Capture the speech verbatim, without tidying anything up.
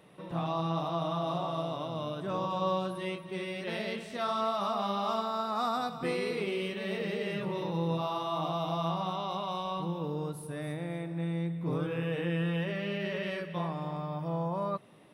था जो ज़िक्र शाबीर हुआ, हुसैन कुर्बान हो